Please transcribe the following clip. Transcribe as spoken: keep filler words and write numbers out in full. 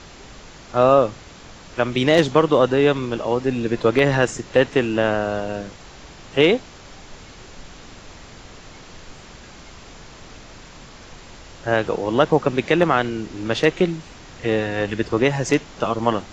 اه، كان بيناقش برضو قضية من القواضي اللي بتواجهها الستات ال ايه. آه والله هو كان بيتكلم عن المشاكل آه، اللي بتواجهها ست أرملة.